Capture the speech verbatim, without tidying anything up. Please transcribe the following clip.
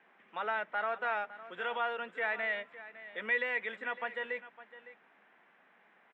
మళ్ళా తర్వాత హుజురాబాద్ నుంచి ఆయన ఎమ్మెల్యే గెలిచిన పంచెల్లి